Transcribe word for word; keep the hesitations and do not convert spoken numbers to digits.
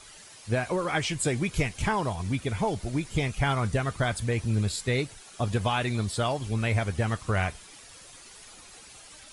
that, or I should say we can't count on, we can hope, but we can't count on Democrats making the mistake of dividing themselves when they have a Democrat